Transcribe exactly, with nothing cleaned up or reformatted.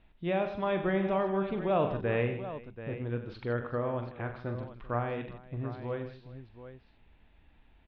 Yes, my brains are working well today, admitted the Scarecrow, an accent of pride in his voice.